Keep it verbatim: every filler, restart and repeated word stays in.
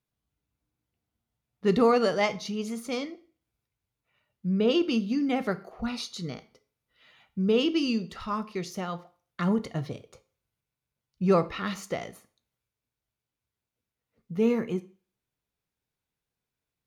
The door that let Jesus in? Maybe you never question it. Maybe you talk yourself out of it. Your past does. There is